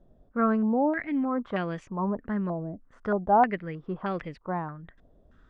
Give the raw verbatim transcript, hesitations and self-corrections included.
Growing more and more jealous moment by moment, still doggedly he held his ground.